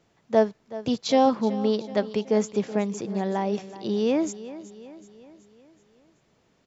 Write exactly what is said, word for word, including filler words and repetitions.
The teacher who made the biggest difference in your life is